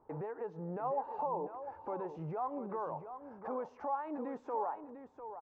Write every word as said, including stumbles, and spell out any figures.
There is no hope for this young girl who is trying to do so right.